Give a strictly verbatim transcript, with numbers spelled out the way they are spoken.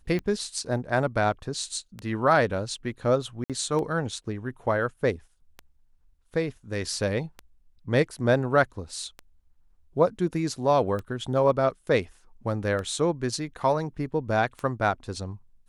Papists and Anabaptists deride us because we so earnestly require faith. Faith, they say, makes men reckless. What do these law workers know about faith when they are so busy calling people back from baptism,